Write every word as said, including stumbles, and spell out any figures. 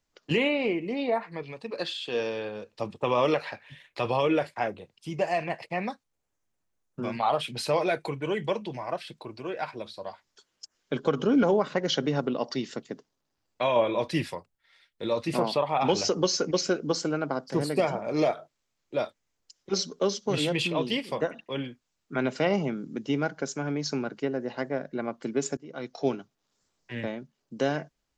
ليه ليه يا احمد ما تبقاش آه، طب طب اقول لك ح- طب هقول لك حاجه في بقى نا- خامه. مم. ما اعرفش، بس هو لا الكوردروي برضو ما اعرفش، الكوردروي احلى بصراحه. الكوردروي اللي هو حاجة شبيهة بالقطيفة كده. اه القطيفه، القطيفه اه، بصراحه بص احلى. بص بص بص اللي انا بعتها لك دي. شفتها، لا لا، اصبر اصبر مش يا مش ابني قطيفه ده. قول. ما انا فاهم، دي ماركة اسمها ميسون مارجيلا، دي حاجة لما بتلبسها دي ايقونة. مم. فاهم ده؟